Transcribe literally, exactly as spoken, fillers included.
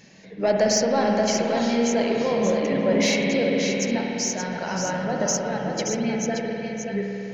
badasobanukirwa neza ihohoterwa rishingiye ku gitsina. Usanga abantu badasobanukiwe neza